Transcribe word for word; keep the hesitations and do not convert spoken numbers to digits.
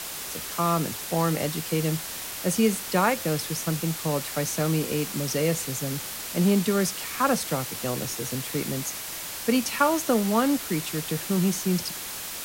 to calm, inform, educate him, as he is diagnosed with something called trisomy eight mosaicism, and he endures catastrophic illnesses and treatments. But he tells the one creature to whom he seems to